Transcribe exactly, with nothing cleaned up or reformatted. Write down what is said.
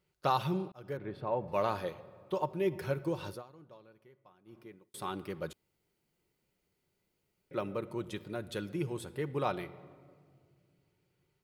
تاہم اگر رساؤ بڑا ہے تو اپنے گھر کو ہزاروں ڈالر کے پانی کے نقصان کے بجائے پلمبر کو جتنا جلدی ہو سکے بلا لیں۔